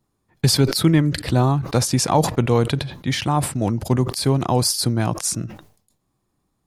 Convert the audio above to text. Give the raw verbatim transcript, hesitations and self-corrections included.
Es wird zunehmend klar, dass dies auch bedeutet, die Schlafmohnproduktion auszumerzen.